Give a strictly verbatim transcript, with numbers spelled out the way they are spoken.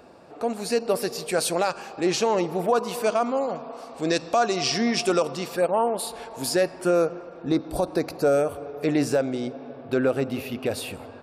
Quand vous êtes dans cette situation-là, les gens, ils vous voient différemment. Vous n'êtes pas les juges de leurs différences, vous êtes les protecteurs et les amis de leur édification.